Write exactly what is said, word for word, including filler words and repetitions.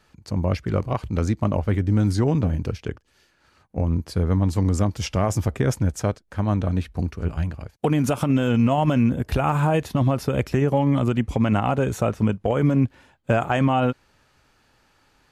zum Beispiel erbracht. Und da sieht man auch, welche Dimension dahinter steckt. Und äh, wenn man so ein gesamtes Straßenverkehrsnetz hat, kann man da nicht punktuell eingreifen. Und in Sachen äh, Normenklarheit nochmal zur Erklärung, also die Promenade ist also mit Bäumen äh, einmal